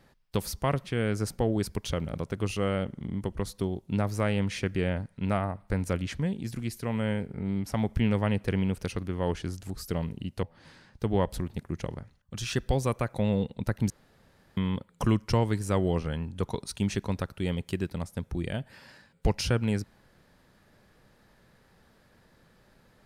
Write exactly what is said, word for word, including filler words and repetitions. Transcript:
to wsparcie zespołu jest potrzebne, dlatego że po prostu nawzajem siebie napędzaliśmy i z drugiej strony samo pilnowanie terminów też odbywało się z dwóch stron i to, to było absolutnie kluczowe. Oczywiście poza taką, takim kluczowych założeń, do, z kim się kontaktujemy, kiedy to następuje, potrzebny jest